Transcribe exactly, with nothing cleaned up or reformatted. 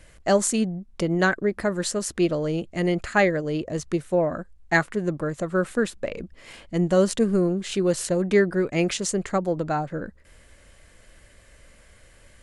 Elsie did not recover so speedily and entirely as before after the birth of her first babe, and those to whom she was so dear grew anxious and troubled about her.